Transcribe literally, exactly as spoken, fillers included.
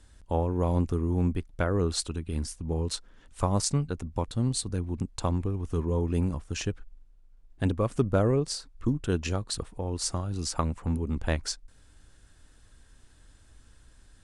All round the room big barrels stood against the walls, fastened at the bottom so they wouldn't tumble with the rolling of the ship. And above the barrels, pewter jugs of all sizes hung from wooden pegs.